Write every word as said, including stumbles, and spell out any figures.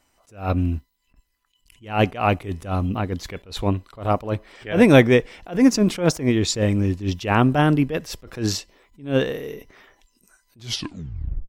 Um, yeah, I, I could um, I could skip this one quite happily. Yeah. I think like the I think it's interesting that you're saying that there's jam bandy bits because you know just